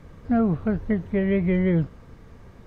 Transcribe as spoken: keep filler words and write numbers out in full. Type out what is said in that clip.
उपस्थित केले गेले.